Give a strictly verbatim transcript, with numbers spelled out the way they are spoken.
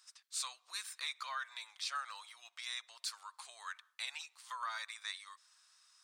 So with a gardening journal, you will be able to record any variety that you're